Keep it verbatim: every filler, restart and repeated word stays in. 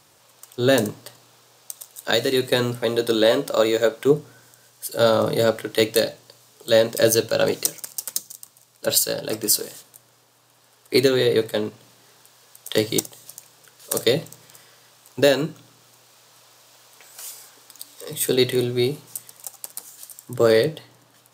length. Either you can find out the length, or you have to uh, you have to take the length as a parameter. Let's say like this way. Either way you can take it. Okay, then actually it will be void